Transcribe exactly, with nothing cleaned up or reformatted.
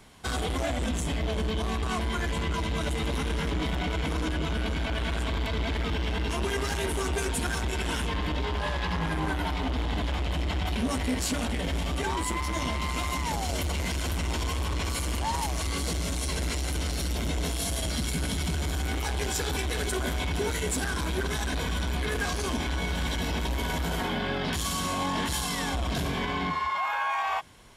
Rock and chuck it. Give us a drum. Rock and chuck it. Give it to me. Queen's Town. You ready? Give me that loop.